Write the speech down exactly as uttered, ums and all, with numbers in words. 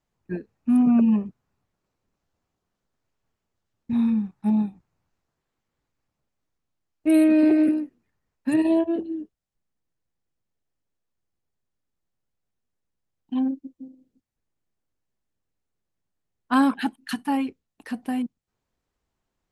うん、うん、うん。へえ、へえ、うん。あー、か、硬い、硬い。